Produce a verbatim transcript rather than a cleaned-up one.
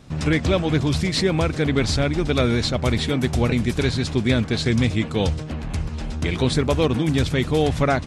Reclamo de justicia marca aniversario de la desaparición de cuarenta y tres estudiantes en México. El conservador Núñez Feijóo fracasó.